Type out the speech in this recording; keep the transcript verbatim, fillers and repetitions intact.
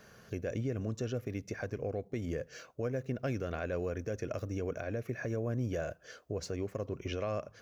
الغذائية المنتجة في الاتحاد الأوروبي، ولكن أيضا على واردات الأغذية والأعلاف الحيوانية. وسيفرض الإجراء